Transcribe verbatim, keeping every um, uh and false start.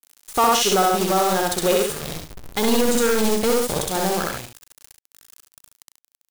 thought she loved me well enough to wait for me, and even to remain faithful to my memory.